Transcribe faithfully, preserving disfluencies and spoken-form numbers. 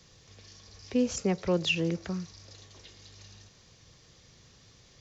песня про джипа